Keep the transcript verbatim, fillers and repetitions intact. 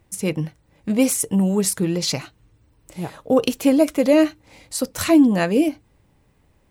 siden, hvis noe skulle skje. Ja. Og i tillegg til det, så trenger vi